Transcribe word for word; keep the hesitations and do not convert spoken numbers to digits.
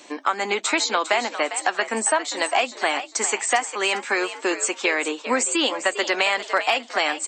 on the nutritional benefits of the consumption of eggplant to successfully improve food security. We're seeing that the demand for eggplants